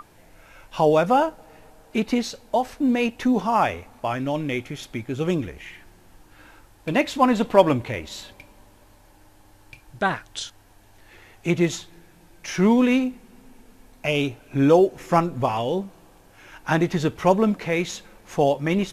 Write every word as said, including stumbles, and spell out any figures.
However, it is often made too high by non-native speakers of English. The next one is a problem case. Bat. It is truly a low front vowel, and it is a problem case for many